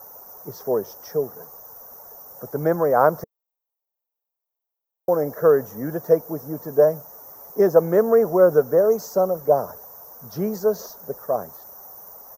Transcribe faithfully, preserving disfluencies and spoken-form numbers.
is for His children. But the memory I'm taking, I want to encourage you to take with you today, is a memory where the very Son of God, Jesus the Christ,